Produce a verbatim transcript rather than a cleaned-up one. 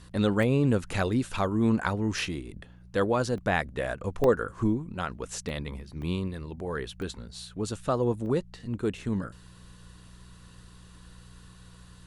In the reign of Caliph Harun al-Rashid, there was at Baghdad a porter who, notwithstanding his mean and laborious business, was a fellow of wit and good humor.